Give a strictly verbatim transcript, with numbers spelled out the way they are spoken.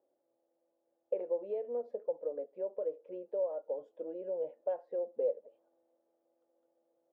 El gobierno se comprometió por escrito a construir un espacio verde.